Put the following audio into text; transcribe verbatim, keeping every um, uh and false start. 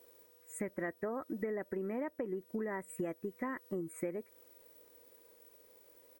Se trató de la primera película asiática en ser exhibida en cines.